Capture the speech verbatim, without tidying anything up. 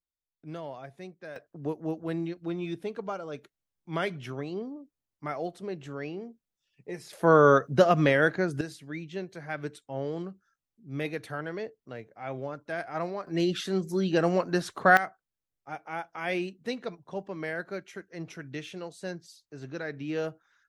No, I think that w- w- when you when you think about it, like my dream, my ultimate dream is for the Americas, this region, to have its own mega tournament. Like I want that. I don't want Nations League. I don't want this crap. I I, I think Copa America tr- in traditional sense is a good idea.